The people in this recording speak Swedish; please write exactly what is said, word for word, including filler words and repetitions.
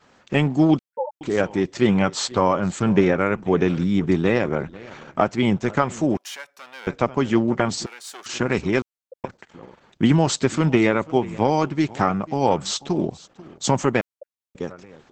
En god sak är att vi tvingats ta en funderare på det liv vi lever. Att vi inte kan fortsätta nöta på jordens resurser är helt klart. Vi måste fundera på vad vi kan avstå som förbättrar läget.